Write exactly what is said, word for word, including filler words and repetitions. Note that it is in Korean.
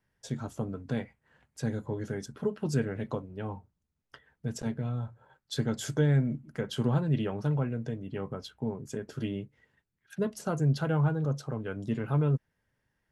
같이 갔었는데 제가 거기서 이제 프로포즈를 했거든요. 근데 제가 제가 주된 그러니까 주로 하는 일이 영상 관련된 일이어가지고 이제 둘이 스냅 사진 촬영하는 것처럼 연기를 하면서